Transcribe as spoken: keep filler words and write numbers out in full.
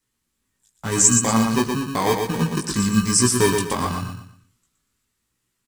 Eisenbahngruppen bauten und betrieben diese Feldbahnen.